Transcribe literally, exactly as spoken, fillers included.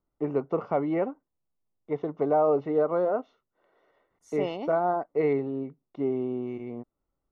el doctor Javier, que es el pelado de silla de ruedas. Sí. Está el que